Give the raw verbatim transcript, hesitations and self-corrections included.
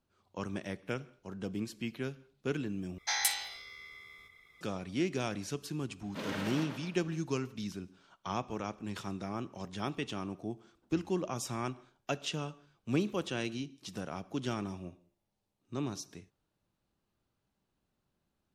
और मैं एक्टर और डबिंग स्पीकर बर्लिन में हूँ। कार ये गाड़ी सबसे मजबूत और नई वी डब्ल्यू गोल्फ डीजल आप और अपने खानदान और जान पहचानों को बिल्कुल आसान अच्छा वहीं पहुंचाएगी जिधर आपको जाना हो। नमस्ते।